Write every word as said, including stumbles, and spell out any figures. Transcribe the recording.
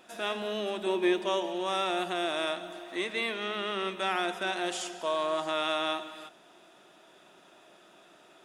ثمود بطغواها إذ انبعث أشقاها